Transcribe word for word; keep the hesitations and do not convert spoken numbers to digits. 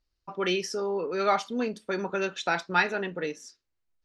por isso eu gosto muito. Foi uma coisa que gostaste mais ou nem por isso?